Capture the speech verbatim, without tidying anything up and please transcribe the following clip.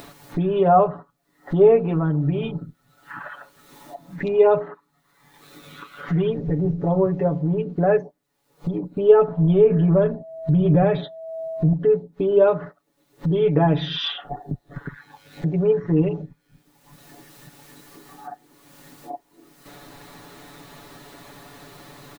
P of A given B, P of B, that is probability of B, plus P of A given B dash into P of B dash. It means